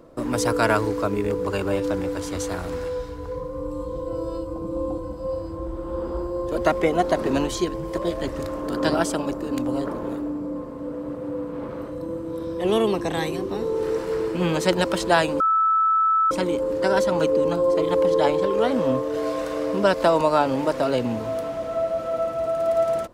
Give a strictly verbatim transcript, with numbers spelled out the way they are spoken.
Masakarahu kami bagay-bagay kami kasiyasama. So tapi na tapi manusia tapi itu taga asang itu bagay. Loro makaraya pa. Hmm, sa napas daing. Sali taga asang itu na, sa napas daing sali lain mo. Mbata tao magano, mbata lain mo.